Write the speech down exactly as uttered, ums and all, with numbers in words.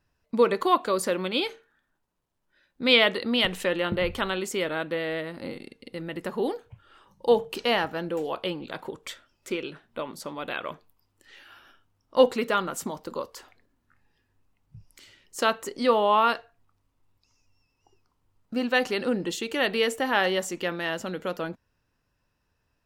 både kakaoceremoni med medföljande kanaliserad eh, meditation och även då änglakort till de som var där då. Och lite annat smått och gott. Så att jag vill verkligen undersöka det. Dels det här, Jessica, med, som du pratar om,